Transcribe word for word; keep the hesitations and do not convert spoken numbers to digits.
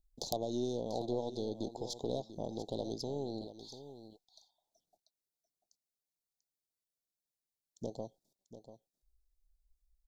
travailler en dehors de, des cours scolaires, hein, donc à la maison ou... D'accord, d'accord.